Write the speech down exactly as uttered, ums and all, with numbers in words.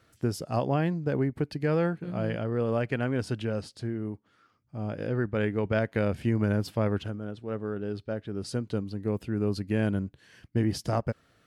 this outline that we put together. Mm-hmm. I, I really like it. And I'm going to suggest to uh, everybody go back a few minutes, five or ten minutes, whatever it is, back to the symptoms and go through those again and maybe stop at